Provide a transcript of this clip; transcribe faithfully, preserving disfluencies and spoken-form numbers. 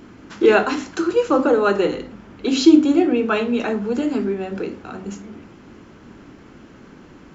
yeah I totally forgot about that if she didn't remind me I wouldn't have remembered honestly